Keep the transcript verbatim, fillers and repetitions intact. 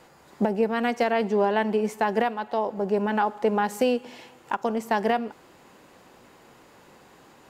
bagaimana cara jualan di Instagram atau bagaimana optimasi akun Instagram.